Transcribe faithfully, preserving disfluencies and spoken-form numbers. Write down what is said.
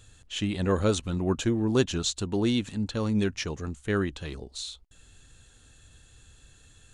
She and her husband were too religious to believe in telling their children fairy tales.